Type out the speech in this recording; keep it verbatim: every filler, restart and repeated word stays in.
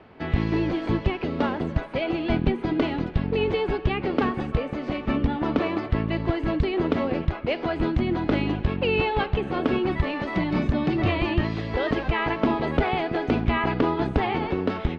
Me diz o que é que eu faço, se ele lê pensamento. Me diz o que é que eu faço, desse jeito não aguento. Ver coisa onde não foi, ver coisa onde não tem. E eu aqui sozinha, sem você não sou ninguém. Tô de cara com você, tô de cara com você.